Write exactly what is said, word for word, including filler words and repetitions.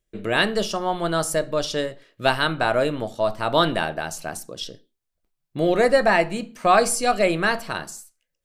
برند شما مناسب باشه و هم برای مخاطبان در دسترس باشه. مورد بعدی پرایس یا قیمت هست.